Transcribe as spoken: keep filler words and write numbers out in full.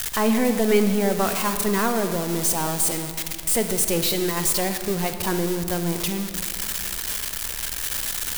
"I heard them in here about half an hour ago, Miss Allison," said the station master, who had come in with the lantern.